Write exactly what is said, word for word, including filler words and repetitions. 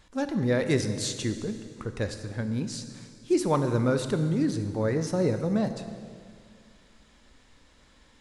Vladimir isn't stupid, protested her niece. He's one of the most amusing boys I ever met.